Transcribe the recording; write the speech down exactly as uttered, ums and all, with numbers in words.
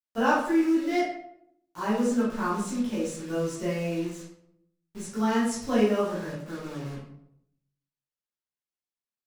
But after you admit, I wasn't a promising case in those days. His glance played over her for a moment.